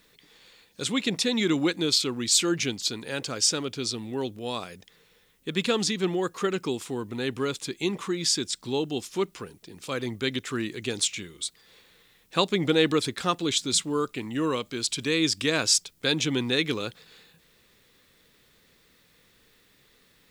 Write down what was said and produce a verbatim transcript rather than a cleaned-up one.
As we continue to witness a resurgence in anti-Semitism worldwide, it becomes even more critical for B'nai B'rith to increase its global footprint in fighting bigotry against Jews. Helping B'nai B'rith accomplish this work in Europe is today's guest, Benjamin Nagela.